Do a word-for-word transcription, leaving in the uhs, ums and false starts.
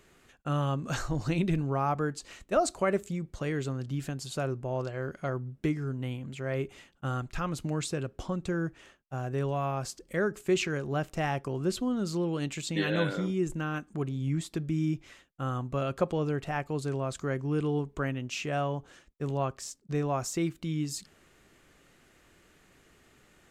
Um, Landon Roberts. They lost quite a few players on the defensive side of the ball that are, are bigger names, right? Um, Thomas Morstead, a punter. Uh, they lost Eric Fisher at left tackle. This one is a little interesting. Yeah. I know he is not what he used to be, um, but a couple other tackles. They lost Greg Little, Brandon Shell. They lost, they lost safeties.